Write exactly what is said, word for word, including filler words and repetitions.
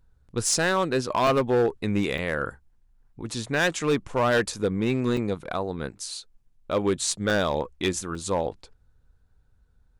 But sound is audible in the air, which is naturally prior to the mingling of elements, of which smell is the result.